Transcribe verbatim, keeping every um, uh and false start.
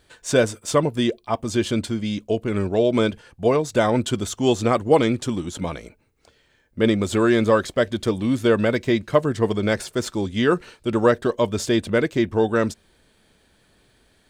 says some of the opposition to the open enrollment boils down to the schools not wanting to lose money. Many Missourians are expected to lose their Medicaid coverage over the next fiscal year. The director of the state's Medicaid programs